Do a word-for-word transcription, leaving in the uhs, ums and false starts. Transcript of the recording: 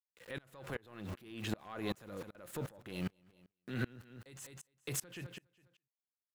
N F L players don't engage the audience at a, at a football game. Mm-hmm. It's, it's, it's such a